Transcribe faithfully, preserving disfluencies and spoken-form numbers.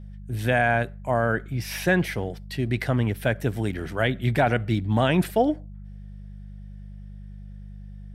that are essential to becoming effective leaders, right? You got to be mindful.